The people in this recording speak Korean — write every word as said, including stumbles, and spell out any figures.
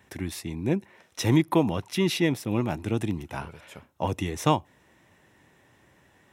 들을 수 있는 재밌고 멋진 씨엠송을 만들어드립니다. 그렇죠. 어디에서?